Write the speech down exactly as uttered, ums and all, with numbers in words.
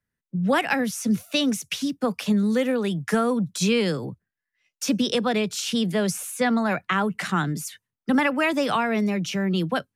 what are some things people can literally go do to be able to achieve those similar outcomes, no matter where they are in their journey? What